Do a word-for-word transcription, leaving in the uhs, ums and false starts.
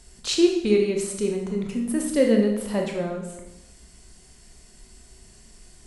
chief beauty of Steventon consisted in its hedgerows.